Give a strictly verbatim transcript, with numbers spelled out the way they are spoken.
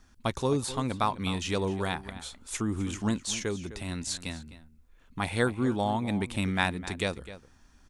My clothes hung about me as yellow rags, through whose rents showed the tanned skin. My hair grew long and became matted together.